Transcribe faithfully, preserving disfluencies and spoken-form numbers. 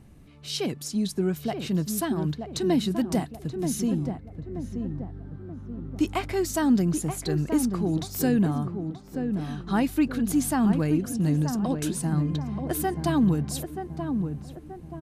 Ships use the reflection of sound to measure the depth of the sea. The echo sounding system is called sonar. High-frequency sound waves, known as ultrasound, are sent downwards.